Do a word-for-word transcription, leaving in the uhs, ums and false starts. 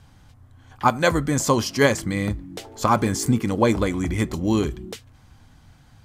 I've never been so stressed, man. So I've been sneaking away lately to hit the wood.